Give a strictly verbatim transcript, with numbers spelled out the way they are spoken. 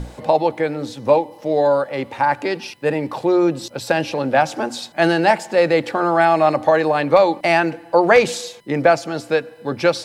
Republicans vote for a package that includes essential investments, and the next day they turn around on a party line vote and erase the investments that were just